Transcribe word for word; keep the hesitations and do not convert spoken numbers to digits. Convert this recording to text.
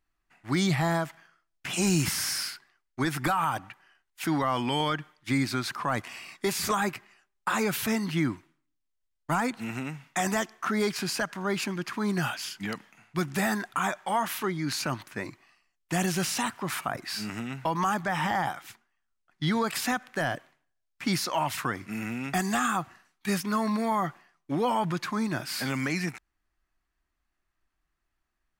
We have peace with God through our Lord Jesus Christ. It's like I offend you, right? Mm-hmm. And that creates a separation between us. Yep. But then I offer you something that is a sacrifice mm-hmm. on my behalf. You accept that peace offering. Mm-hmm. And now there's no more wall between us. An amazing